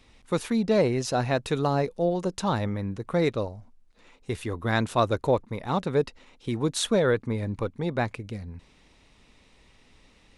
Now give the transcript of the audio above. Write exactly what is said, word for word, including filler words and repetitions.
For three days I had to lie all the time in the cradle. If your grandfather caught me out of it, he would swear at me and put me back again.